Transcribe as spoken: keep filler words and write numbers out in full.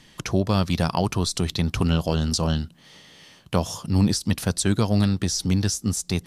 Oktober wieder Autos durch den Tunnel rollen sollen. Doch nun ist mit Verzögerungen bis mindestens Dezember